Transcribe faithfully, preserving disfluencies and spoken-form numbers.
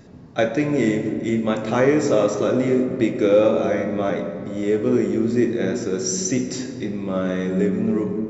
I think if, if my tires are slightly bigger, I might be able to use it as a seat in my living room.